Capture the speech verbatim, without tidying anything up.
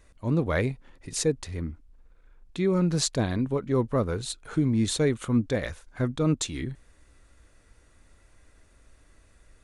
On the way it said to him, "Do you understand what your brothers, whom you saved from death, have done to you?"